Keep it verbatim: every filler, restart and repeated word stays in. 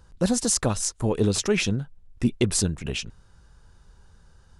Let us discuss, for illustration, the Ibsen tradition.